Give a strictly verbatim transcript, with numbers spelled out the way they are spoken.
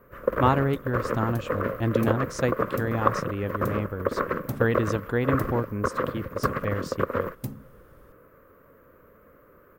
Moderate your astonishment, and do not excite the curiosity of your neighbors, for it is of great importance to keep this affair secret.